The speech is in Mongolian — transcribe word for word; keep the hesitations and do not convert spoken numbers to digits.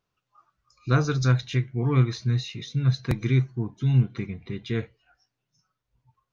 Лазар заагчийг буруу хэрэглэснээс есөн настай грек хүү зүүн нүдээ гэмтээжээ.